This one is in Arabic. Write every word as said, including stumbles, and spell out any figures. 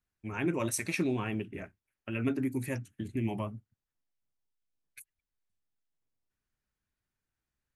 معامل ولا سكاشن ومعامل يعني، ولا الماده بيكون فيها الاثنين مع بعض؟